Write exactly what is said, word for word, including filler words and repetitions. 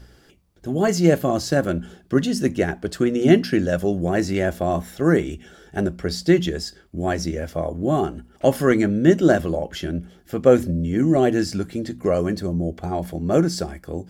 The Y Z F R seven bridges the gap between the entry-level Y Z F R three and the prestigious Y Z F R one, offering a mid-level option for both new riders looking to grow into a more powerful motorcycle